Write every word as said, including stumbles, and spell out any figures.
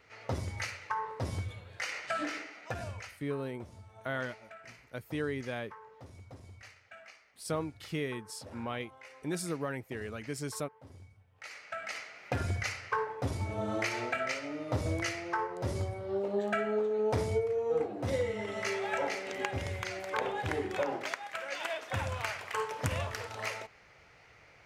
feeling or a theory that some kids might, and this is a running theory, like this is some